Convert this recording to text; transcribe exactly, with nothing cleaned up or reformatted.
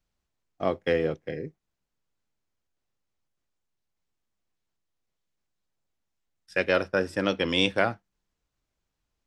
Ok, ok. O sea que ahora estás diciendo que mi hija.